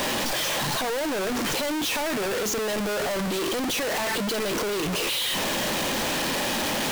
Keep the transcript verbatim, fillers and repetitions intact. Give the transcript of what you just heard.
However, Penn Charter is a member of the Inter-Academic League.